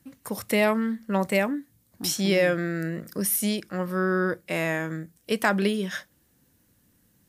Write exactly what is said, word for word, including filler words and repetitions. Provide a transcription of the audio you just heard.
court terme, long terme. Mm-hmm. Puis euh, aussi, on veut euh, établir